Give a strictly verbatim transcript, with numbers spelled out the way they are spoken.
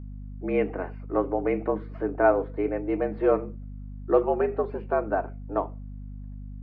Mientras los momentos centrados tienen dimensión, los momentos estándar no.